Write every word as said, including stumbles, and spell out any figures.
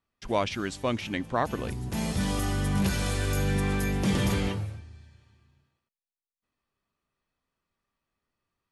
dishwasher is functioning properly.